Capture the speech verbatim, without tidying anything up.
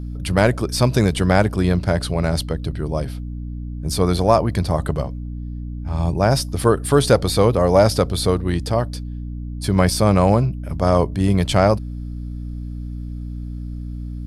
dramatically, something that dramatically impacts one aspect of your life. And so there's a lot we can talk about. Uh, last, the fir- first episode, our last episode, we talked to my son Owen about being a child.